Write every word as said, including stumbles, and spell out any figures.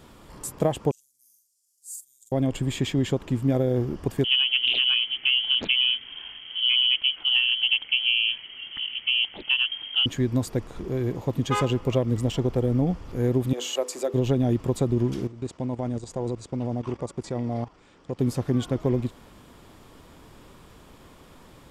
Straż pożarna, oczywiście siły i środki w miarę potwierdzają. Jednostek ochotniczych straży pożarnych z naszego terenu. Również z racji zagrożenia i procedur dysponowania została zadysponowana grupa specjalna ratownictwa chemiczno-ekologicznego.